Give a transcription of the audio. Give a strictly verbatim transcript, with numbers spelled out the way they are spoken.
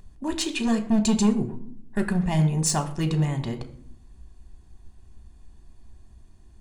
"What should you like me to do?" her companion softly demanded.